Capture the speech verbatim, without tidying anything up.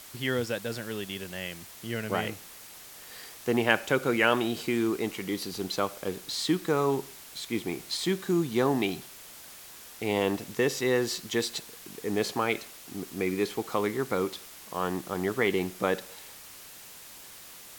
heroes that doesn't really need a name. You know what I right. mean? Then you have Tokoyami, who introduces himself as Suko, excuse me, Tsukuyomi. And this is just, and this might, maybe this will color your vote on, on your rating, but